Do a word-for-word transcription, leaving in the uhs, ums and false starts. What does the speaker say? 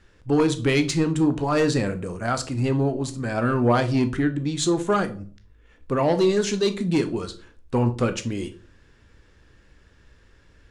Boys begged him to apply his antidote, asking him what was the matter and why he appeared to be so frightened. But all the answer they could get was, "Don't touch me."